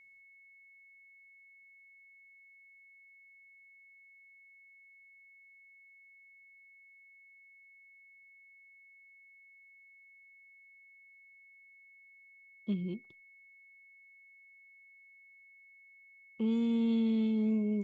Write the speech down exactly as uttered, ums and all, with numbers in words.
Ujú. Mm,